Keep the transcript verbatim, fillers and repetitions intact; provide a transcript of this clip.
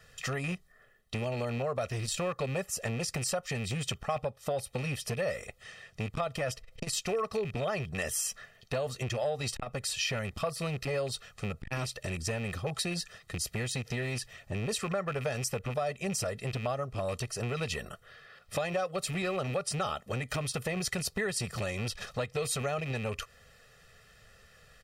History. Do you want to learn more about the historical myths and misconceptions used to prop up false beliefs today? The podcast Historical Blindness delves into all these topics, sharing puzzling tales from the past and examining hoaxes, conspiracy theories, and misremembered events that provide insight into modern politics and religion. Find out what's real and what's not when it comes to famous conspiracy claims like those surrounding the notorious